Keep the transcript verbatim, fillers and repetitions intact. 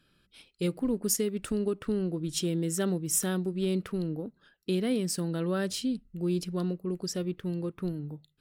ekulukusa ebitungotungo bikyemeza mu bisambu by'entungo era y'ensonga lwaki guyitibwa mukulukusa bitungotungo.